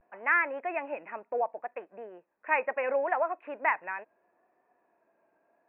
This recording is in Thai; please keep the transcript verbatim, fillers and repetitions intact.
หน้านี้ก็ยังเห็นทำตัวปกติดีใครจะไปรู้แหละว่าเขาคิดแบบนั้น